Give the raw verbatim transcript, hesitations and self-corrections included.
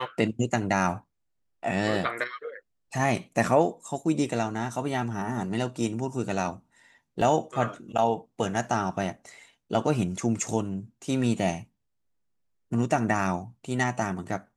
เป็นมนุษย์ต่างดาวเออมนุษย์ต่างดาวด้วยใช่แต่เขาเขาคุยดีกับเรานะเขาพยายามหาอาหารให้เรากินพูดคุยกับเราแล้วพออ่าเราเปิดหน้าต่างออกไปอะเราก็เห็นชุมชนที่มีแต่มนุษย์ต่างดาวที่หน้าตาเหมือนกับ